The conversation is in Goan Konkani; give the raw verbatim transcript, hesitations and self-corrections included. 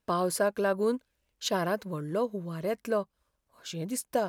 पावसाक लागून शारांत व्हडलो हुंवार येतलो अशें दिसता.